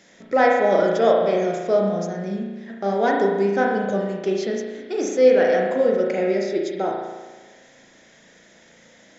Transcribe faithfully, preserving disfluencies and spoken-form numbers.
apply for a job at a firm or something, uh, want to become in communications, then he say like I'm cool with a career switch but